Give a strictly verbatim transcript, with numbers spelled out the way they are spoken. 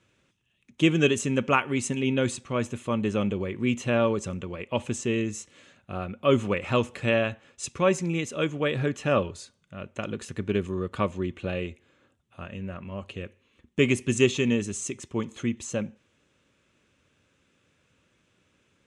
Given that it's in the black recently, no surprise the fund is underweight retail, it's underweight offices, um, overweight healthcare. Surprisingly, it's overweight hotels. Uh, that looks like a bit of a recovery play uh, in that market. Biggest position is a six point three percent